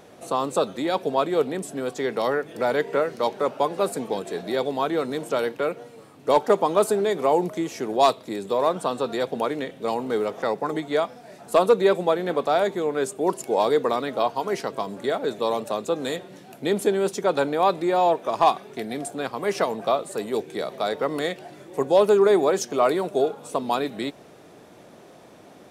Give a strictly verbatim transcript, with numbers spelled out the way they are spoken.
सांसद दिया कुमारी और निम्स यूनिवर्सिटी के डायरेक्टर डॉक्टर पंकज सिंह पहुंचे। दिया कुमारी और निम्स डायरेक्टर डॉक्टर पंकज सिंह ने ग्राउंड की शुरुआत की। इस दौरान सांसद दिया कुमारी ने ग्राउंड में वृक्षारोपण भी किया। सांसद दिया कुमारी ने बताया कि उन्होंने स्पोर्ट्स को आगे बढ़ाने का हमेशा काम किया। इस दौरान सांसद ने निम्स यूनिवर्सिटी का धन्यवाद दिया और कहा कि निम्स ने हमेशा उनका सहयोग किया। कार्यक्रम में फुटबॉल से जुड़े वरिष्ठ खिलाड़ियों को सम्मानित भी